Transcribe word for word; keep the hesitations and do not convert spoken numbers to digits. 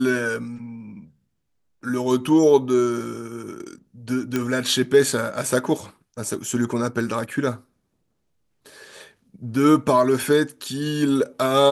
le, le retour de, de, de Vlad Tepes à, à sa cour, à sa- celui qu'on appelle Dracula, de par le fait qu'il a